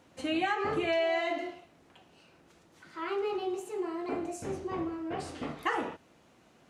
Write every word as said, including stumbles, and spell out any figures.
two young kid. Hi, my name is Simone and this is my mom, Rashmi. Hi.